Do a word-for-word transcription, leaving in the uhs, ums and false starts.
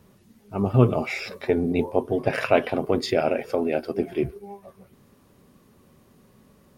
A mae hwn oll cyn i pobl ddechrau canolbwyntio ar etholiad o ddifrif.